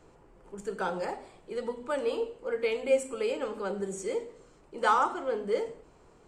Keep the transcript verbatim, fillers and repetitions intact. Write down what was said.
கொடுத்துருக்காங்க. இதை புக் பண்ணி ஒரு டென் டேஸ்க்குள்ளேயே நமக்கு வந்துருச்சு. இந்த ஆஃபர் வந்து